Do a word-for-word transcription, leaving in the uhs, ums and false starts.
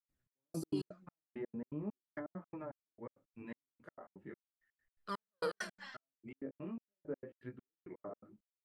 nenhum carro na rua, nem um carro, viu? Havia um pedestre do outro lado,